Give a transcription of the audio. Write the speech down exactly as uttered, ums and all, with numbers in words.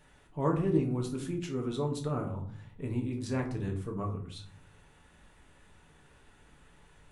Hard-hitting was the feature of his own style, and he exacted it from others.